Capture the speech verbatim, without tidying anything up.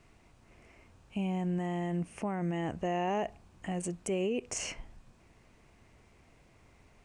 and then format that as a date.